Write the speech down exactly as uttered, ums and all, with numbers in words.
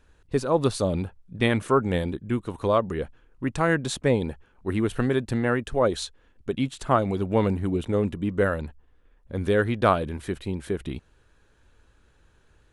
His eldest son, Dan Ferdinand, Duke of Calabria, retired to Spain, where he was permitted to marry twice, but each time with a woman who was known to be barren, and there he died in fifteen fifty.